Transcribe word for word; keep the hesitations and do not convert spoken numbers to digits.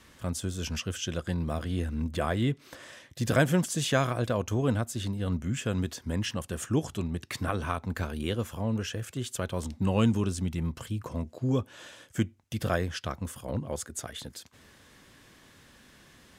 französischen Schriftstellerin Marie Ndiaye. Die dreiundfünfzig Jahre alte Autorin hat sich in ihren Büchern mit Menschen auf der Flucht und mit knallharten Karrierefrauen beschäftigt. zweitausendneun wurde sie mit dem Prix Goncourt für die drei starken Frauen ausgezeichnet.